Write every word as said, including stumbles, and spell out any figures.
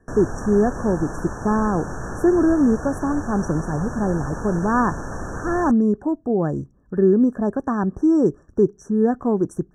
ติดเชื้อโควิด สิบเก้า ซึ่งเรื่องนี้ก็สร้างความสงสัยให้ใครหลายคนว่าถ้ามีผู้ป่วยหรือมีใครก็ตามที่ติดเชื้อโควิด สิบ